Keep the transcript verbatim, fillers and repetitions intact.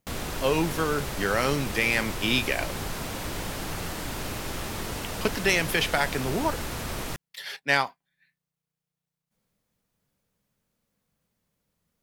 over your own damn ego. Put the damn fish back in the water. Now,